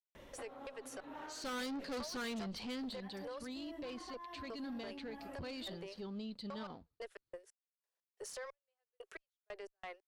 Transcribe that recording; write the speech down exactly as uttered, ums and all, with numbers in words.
Sine, cosine, and tangent are three basic trigonometric equations you'll need to know. The sermon may have been preached by design.